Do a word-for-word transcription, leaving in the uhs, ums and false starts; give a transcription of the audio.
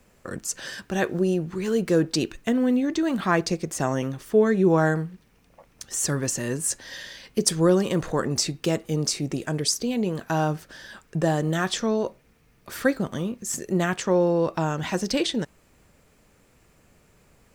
words, but I, we really go deep. And when you're doing high ticket selling for your services, it's really important to get into the understanding of the natural, frequently natural um, hesitation